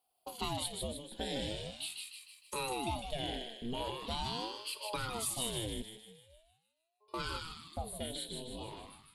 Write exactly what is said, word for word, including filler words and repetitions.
Professional